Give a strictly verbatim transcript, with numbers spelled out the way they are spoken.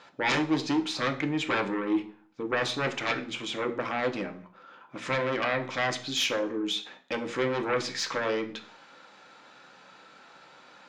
While he was deep sunk in his reverie, the rustle of tartans was heard behind him. A friendly arm clasped his shoulders, and a friendly voice exclaimed,